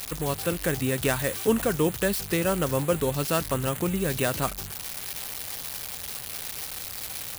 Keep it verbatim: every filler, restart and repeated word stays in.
मुअत्तल कर दिया गया है। उनका डोप टेस्ट तेरह नवंबर दो हजार पंद्रह को लिया गया था।